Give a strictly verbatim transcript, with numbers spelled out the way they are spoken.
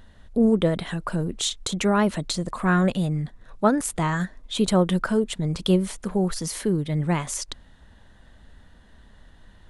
ordered her coach to drive her to the Crown Inn. Once there, she told her coachman to give the horses food and rest.